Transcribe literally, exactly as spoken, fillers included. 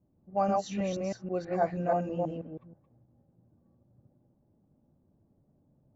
One stream would have no meaning.